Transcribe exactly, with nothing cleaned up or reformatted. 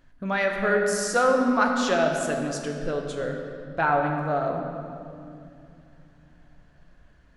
"Whom I have heard so much of," said Mister Pilcher, bowing low.